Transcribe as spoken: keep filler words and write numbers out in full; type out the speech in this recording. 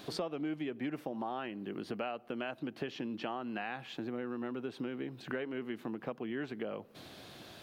I saw the movie A Beautiful Mind. It was about the mathematician John Nash. Does anybody remember this movie? It's a great movie from a couple years ago.